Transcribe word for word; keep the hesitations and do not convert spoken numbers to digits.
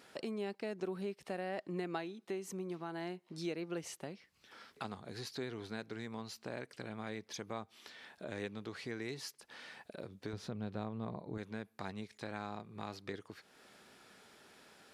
I nějaké druhy, které nemají ty zmiňované díry v listech? Ano, existují různé druhy monster, které mají třeba jednoduchý list. Byl jsem nedávno u jedné paní, která má sbírku